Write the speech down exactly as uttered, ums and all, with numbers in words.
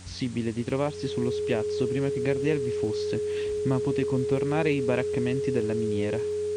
possibile di trovarsi sullo spiazzo prima che Gardiel vi fosse, ma poté contornare i baraccamenti della miniera.